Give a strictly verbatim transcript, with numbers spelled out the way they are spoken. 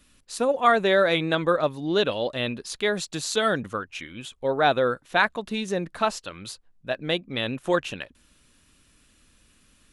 So are there a number of little and scarce discerned virtues, or rather faculties and customs, that make men fortunate.